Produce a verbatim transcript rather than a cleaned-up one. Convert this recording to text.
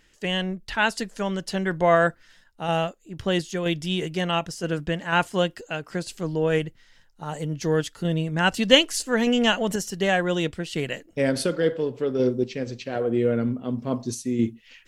Fantastic film, The Tender Bar. Uh, he plays Joey D, again, opposite of Ben Affleck, uh, Christopher Lloyd, uh, and George Clooney. Matthew, thanks for hanging out with us today. I really appreciate it. Yeah, I'm so grateful for the, the chance to chat with you, and I'm I'm pumped to see